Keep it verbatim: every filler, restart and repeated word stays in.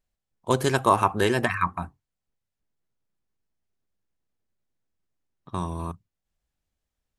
Ồ, thế là cậu học đấy là đại học à? Ờ,